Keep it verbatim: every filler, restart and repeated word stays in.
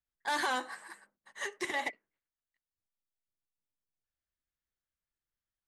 嗯哼，对，